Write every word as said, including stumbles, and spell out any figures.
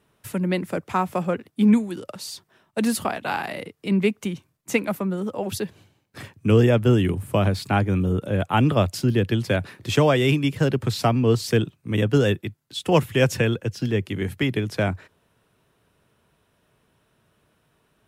fundament for et parforhold i nuet også. Og det tror jeg, der er en vigtig ting at få med også. Noget jeg ved jo, for at have snakket med øh, andre tidligere deltagere. Det sjove er, at jeg egentlig ikke havde det på samme måde selv, men jeg ved, at et stort flertal af tidligere G V F B-deltagere